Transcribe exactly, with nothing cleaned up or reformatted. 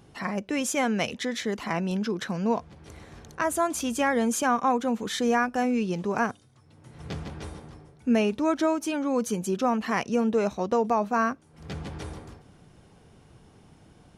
台兑现美支持台民主承诺。阿桑奇家人向澳政府施压干预引渡案。美多州进入紧急状态，应对猴痘爆发。